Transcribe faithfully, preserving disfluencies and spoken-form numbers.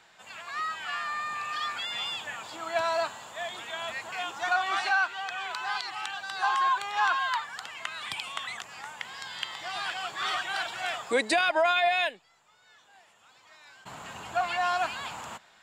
Good job, Ryan!